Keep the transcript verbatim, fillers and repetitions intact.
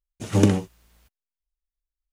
Ну,